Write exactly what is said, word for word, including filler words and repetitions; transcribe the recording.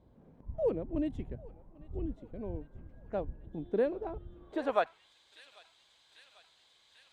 Bună, bunicică. Bunicică, nu ca un trenul, dar ce să faci?